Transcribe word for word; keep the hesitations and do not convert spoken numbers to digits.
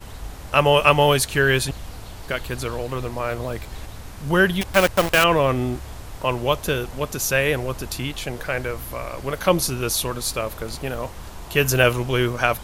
I'm I'm always curious. Got kids that are older than mine. Like, where do you kind of come down on on what to what to say and what to teach, and kind of uh, when it comes to this sort of stuff? Because you know, kids inevitably have